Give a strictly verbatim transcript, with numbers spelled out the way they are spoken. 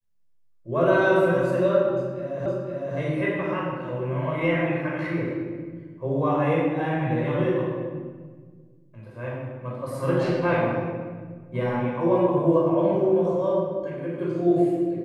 ولا في نفس الوقت آه، هيحب حد او ان هو يعمل حاجة خير. هو هيبقى ملاية بيضة. انت فاهم؟ ما تأثرتش بحاجة. يعني هو هو عمره ما خاض تجربة الخوف،